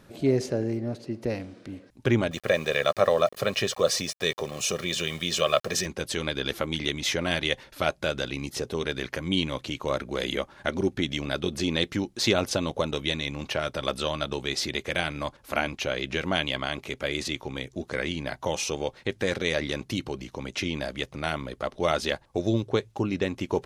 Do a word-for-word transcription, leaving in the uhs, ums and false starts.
Chiesa dei nostri tempi. Prima di prendere la parola, Francesco assiste con un sorriso in viso alla presentazione delle famiglie missionarie fatta dall'iniziatore del cammino, Chico Arguello. A gruppi di una dozzina e più si alzano quando viene enunciata la zona dove si recheranno, Francia e Germania, ma anche paesi come Ucraina, Kosovo e terre agli antipodi come Cina, Vietnam e Papuasia, ovunque con l'identico